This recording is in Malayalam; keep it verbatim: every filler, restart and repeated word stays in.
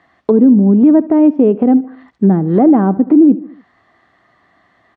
ഒരു മൂല്യവത്തായ ശേഖരം നല്ല ലാഭത്തിന് വി